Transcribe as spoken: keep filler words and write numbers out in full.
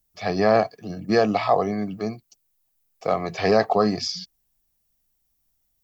متهيأ البيئة اللي حوالين البنت تبقى متهيأ كويس.